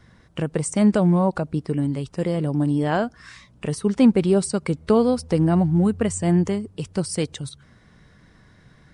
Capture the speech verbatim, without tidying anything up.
representa un nuevo capítulo en la historia de la humanidad, resulta imperioso que todos tengamos muy presentes estos hechos,